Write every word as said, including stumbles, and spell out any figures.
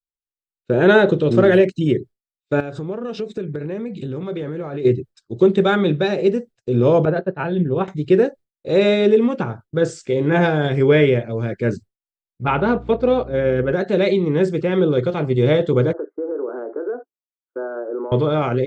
فانا كنت بتفرج مم. عليها كتير. ففي مره شفت البرنامج اللي هم بيعملوا عليه اديت، وكنت بعمل بقى اديت اللي هو بدات اتعلم لوحدي كده، آه للمتعه بس كانها هوايه او هكذا. بعدها بفتره آه بدات الاقي ان الناس بتعمل لايكات على الفيديوهات وبدات اتشهر وهكذا. فالموضوع على